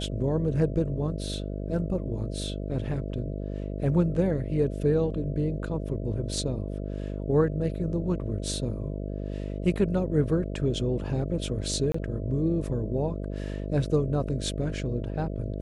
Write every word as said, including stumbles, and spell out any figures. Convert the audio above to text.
Norman had been once, and but once, at Hampton, and when there he had failed in being comfortable himself, or in making the Woodwards so. He could not revert to his old habits, or sit, or move, or walk, as though nothing special had happened,